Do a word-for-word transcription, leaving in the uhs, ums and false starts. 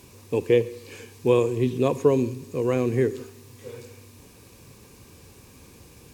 Okay? Well, he's not from around here.